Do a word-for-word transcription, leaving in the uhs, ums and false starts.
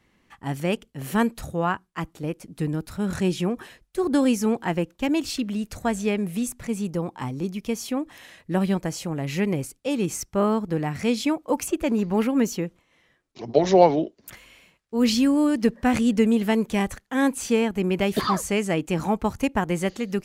avec vingt-trois athlètes de notre région. Tour d'horizon avec Kamel Chibli, troisième vice-président à l'éducation, l'orientation, la jeunesse et les sports de la région Occitanie. Bonjour monsieur. Bonjour à vous. Au J O de Paris deux mille vingt-quatre, un tiers des médailles françaises a été remporté par des athlètes d'Occitanie.